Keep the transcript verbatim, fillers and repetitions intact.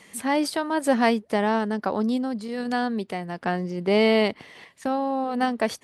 最初まず入ったら、なんか鬼の柔軟みたいな感じで、そう、なんか一